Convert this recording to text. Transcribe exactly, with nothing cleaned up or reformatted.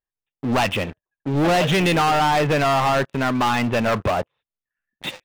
Legend. Legend in our eyes and our hearts and our minds and our butts.